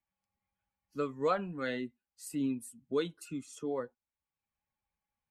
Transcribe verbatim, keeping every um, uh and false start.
The runway seems way too short.